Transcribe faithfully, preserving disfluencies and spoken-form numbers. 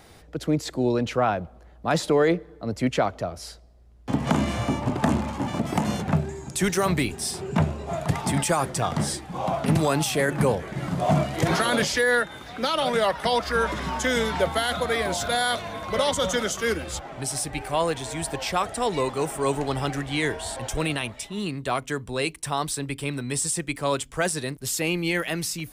between school and tribe. My story on the Two Choctaws. Two drum beats, two Choctaws, and one shared goal. We're trying to share not only our culture to the faculty and staff, but also to the students. Mississippi College has used the Choctaw logo for over one hundred years. In twenty nineteen, Doctor Blake Thompson became the Mississippi College president, the same year M C